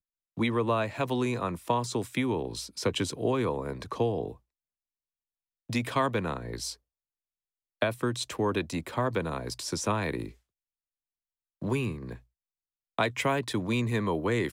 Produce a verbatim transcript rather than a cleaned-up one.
We rely heavily on fossil fuels such as oil and coal. Decarbonize. Efforts toward a decarbonized society. Wean. I tried to wean him away